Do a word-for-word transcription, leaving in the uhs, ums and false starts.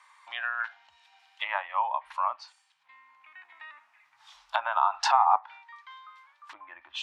meter A I O up front. And then on top, if we can get a good